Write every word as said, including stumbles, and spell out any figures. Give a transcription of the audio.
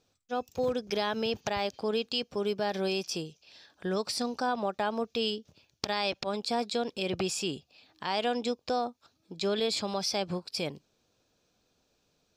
রবপুর গ্রামে প্রায় কুড়িটি পরিবার রয়েছে। লোকসংখ্যা মোটামুটি প্রায় পঞ্চাশ জন এর বেশি। আয়রনযুক্ত জলের সমস্যায় ভুগছেন।